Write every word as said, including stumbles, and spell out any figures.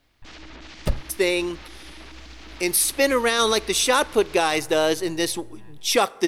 thing and spin around like the shot put guys does and this chuck the